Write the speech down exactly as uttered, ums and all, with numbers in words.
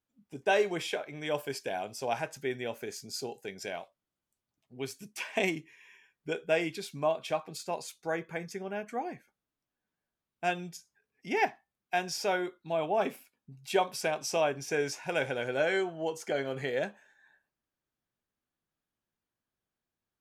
the day we're shutting the office down, so I had to be in the office and sort things out, was the day that they just march up and start spray painting on our drive. And yeah, and so my wife jumps outside and says, hello, hello, hello, what's going on here?